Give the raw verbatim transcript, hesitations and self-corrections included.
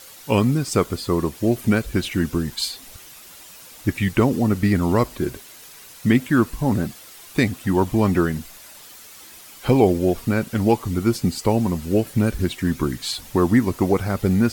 On this episode of WolfNet History Briefs, if you don't want to be interrupted, make your opponent think you are blundering. Hello WolfNet, and welcome to this installment of WolfNet History Briefs, where we look at what happened this